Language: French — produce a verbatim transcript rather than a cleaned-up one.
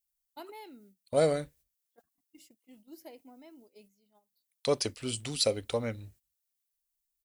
Moi-même, Ouais, ouais. je suis plus douce avec moi-même ou exigeante? Toi, t'es plus douce avec toi-même.